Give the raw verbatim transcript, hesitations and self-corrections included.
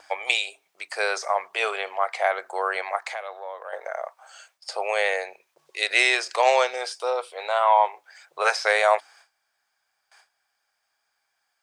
on me because I'm building my category and my catalog right now. So when it is going and stuff, and now I'm, let's say I'm